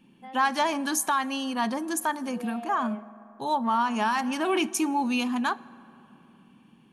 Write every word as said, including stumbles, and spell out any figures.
राजा हिंदुस्तानी, राजा हिंदुस्तानी देख रहे हो क्या? यस। ओ वाह यार, ये तो बड़ी अच्छी मूवी है है ना?